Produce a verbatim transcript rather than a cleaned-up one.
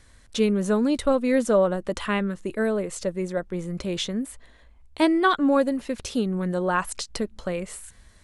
Jane was only twelve years old at the time of the earliest of these representations, and not more than fifteen when the last took place.